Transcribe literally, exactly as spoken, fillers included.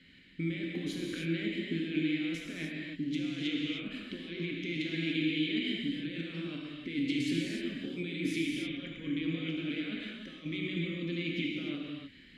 मैं कोशिश करने लड़ने आस्ते जहाज पर तुआरी दिते जाने के लिए डरे रहा ते जिसले वो मेरी सीटा पर ठोडे मारदा रहा तां भी मैं विरोध नहीं किया।